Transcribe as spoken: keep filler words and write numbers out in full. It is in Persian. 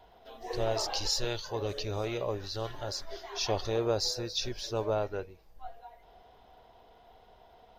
تا از کیسه خوراکیهای آویزان از شاخه بسته چیپس را برداری.